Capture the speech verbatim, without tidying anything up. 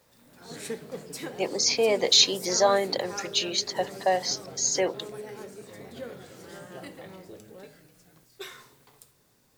It was here that she designed and produced her first silk.